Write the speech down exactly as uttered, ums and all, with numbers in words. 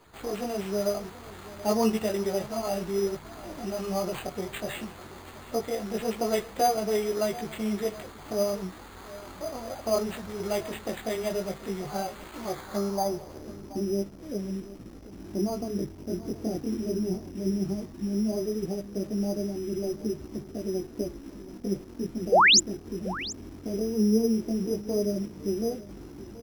So then is, uh, I won't be telling you right now, I'll be in another separate session. Okay, this is the vector, whether you like to change it um, or if you would like to specify any other vector you have. I like create um, not on the, at the starting when you, when you have when you already have certain model and you like to specify the vector with different types of. So over here you can go for um, reverse